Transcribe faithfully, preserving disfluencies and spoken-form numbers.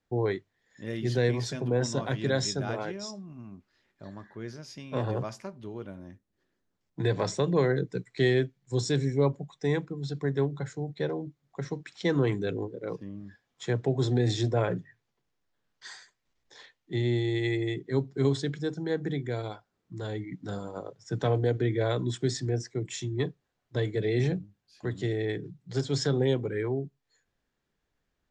Foi. É E isso, daí você pensando com começa a nove criar anos de idade, é, cenários. um, é uma coisa assim, é Aham. devastadora, né? Devastador, até porque você viveu há pouco tempo e você perdeu um cachorro que era um cachorro pequeno ainda, era, um- era- Sim. tinha poucos meses de idade. E eu, eu sempre tento me abrigar na, na, tentava me abrigar nos conhecimentos que eu tinha da igreja, Sim, sim, porque, não sei se você lembra, eu